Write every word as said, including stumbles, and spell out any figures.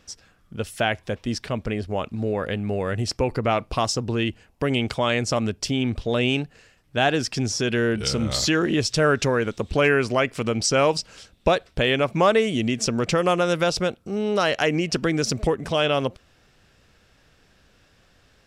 the fact that these companies want more and more. And he spoke about possibly bringing clients on the team plane. That is considered yeah. some serious territory that the players like for themselves. But pay enough money, you need some return on an investment. Mm, I, I need to bring this important client on the